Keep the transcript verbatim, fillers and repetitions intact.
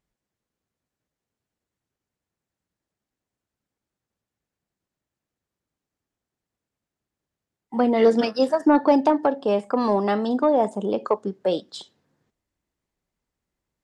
Bueno, los mellizos no cuentan porque es como un amigo de hacerle copy page.